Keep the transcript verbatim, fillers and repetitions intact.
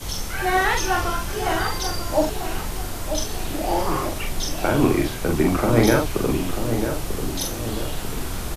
Families have been crying out for them, crying out for them, crying out for them.